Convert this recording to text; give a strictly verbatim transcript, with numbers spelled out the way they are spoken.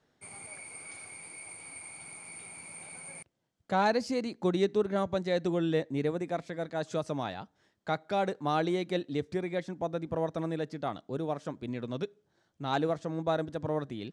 കാരശ്ശേരി കൊടിയത്തൂർ ഗ്രാമപഞ്ചായത്തുകളിലെ നിരവധി കർഷകർക്ക് ആശ്വാസമായ Kakkad Maliyekkal lift irrigation പദ്ധതി പ്രവർത്തനം നിലച്ചിട്ടാണ് ഒരു വർഷം പിന്നിടുന്നത്. നാലു വർഷം മുമ്പ് ആരംഭിച്ച പ്രവൃത്തിയിൽ